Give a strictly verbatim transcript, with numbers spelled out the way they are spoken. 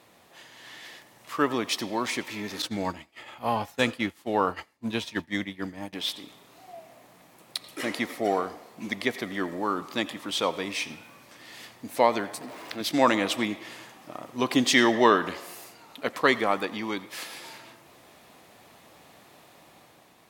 Privilege to worship you this morning. Oh, thank you for just your beauty, your majesty. Thank you for the gift of your word. Thank you for salvation. And Father, this morning as we uh, look into your word, I pray, God, that you would